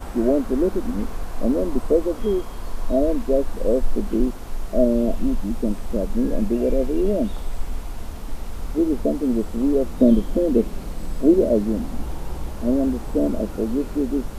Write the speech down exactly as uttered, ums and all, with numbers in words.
You want to look at me, and then because of this, I am just off to do, uh, you can stop me and do whatever you want. This is something that we have to understand, that we are human. I understand, I forgive you this.